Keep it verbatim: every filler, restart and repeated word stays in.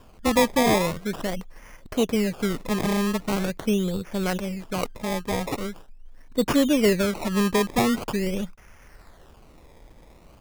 For this area, he said, taking a seat and eyeing the farmer keenly from under his belt-tailed glasses. The two believers have been good friends, truly.